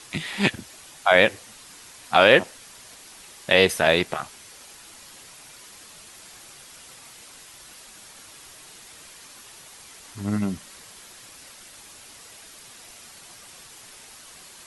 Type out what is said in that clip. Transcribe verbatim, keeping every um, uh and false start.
A ver, a ver. Esa, ahí, pa. Mm.